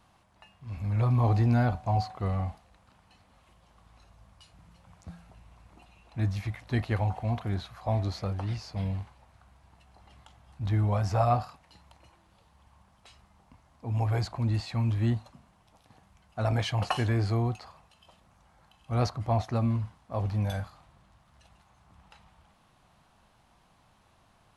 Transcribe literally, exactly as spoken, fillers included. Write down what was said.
L'homme ordinaire pense que les difficultés qu'il rencontre et les souffrances de sa vie sont dues au hasard, aux mauvaises conditions de vie, à la méchanceté des autres. Voilà ce que pense l'homme ordinaire.